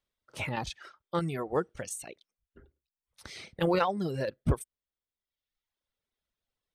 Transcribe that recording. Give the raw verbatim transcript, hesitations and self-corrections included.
cache on your WordPress site. And we all know that